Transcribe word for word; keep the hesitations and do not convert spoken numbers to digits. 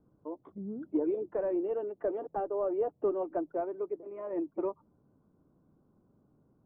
uh-huh. y había un carabinero en el camión, estaba todo abierto, no alcancé a ver lo que tenía adentro.